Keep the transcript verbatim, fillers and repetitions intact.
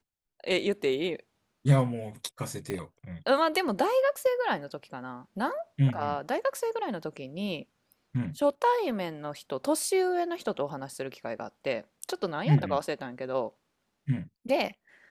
え、言っていい？いや、もう聞かせてよ。うん。まあでも大学生ぐらいの時かな。なんうんうん。か大学生ぐらいの時にうん。初対面の人、年上の人とお話しする機会があって、ちょっと何やったかうん忘れたんやけど、うん。で、